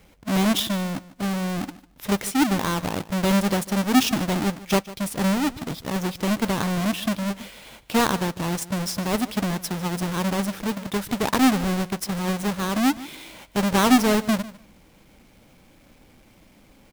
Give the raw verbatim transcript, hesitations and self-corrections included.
Menschen mh, flexibel arbeiten, wenn sie das dann wünschen und wenn ihr Job dies ermöglicht. Also ich denke da an Menschen, die Care-Arbeit leisten müssen, weil sie Kinder zu Hause haben, weil sie pflegebedürftige Angehörige zu Hause haben. Ähm, warum sollten